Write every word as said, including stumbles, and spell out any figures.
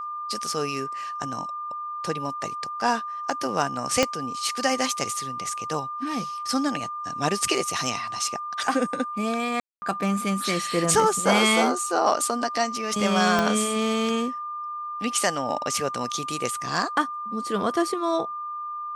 ちょっとそういう、あの、取り持ったりとか、あとは、あの、生徒に宿題出したりするんですけど、はい。そんなのやった、丸付けですよ、早い話が。あ、へえ、赤ペン先生してるんでそうすそうそうね。そう、そんな感じをしてます。へえ。ミキさんのお仕事も聞いていいですか？あ、もちろん私も